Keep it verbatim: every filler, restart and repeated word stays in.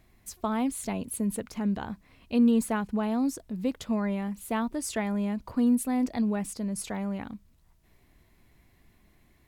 Five states in September. In New South Wales, Victoria, South Australia, Queensland and Western Australia.